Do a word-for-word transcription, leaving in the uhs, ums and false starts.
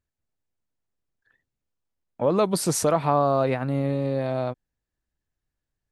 والله بص الصراحة يعني